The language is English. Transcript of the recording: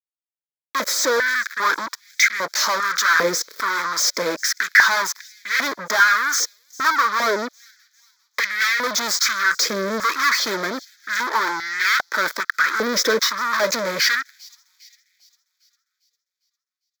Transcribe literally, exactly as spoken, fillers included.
It's so important to apologize for your mistakes because what it does, number one, acknowledges to your team that you're human. You are not perfect by any stretch of the imagination.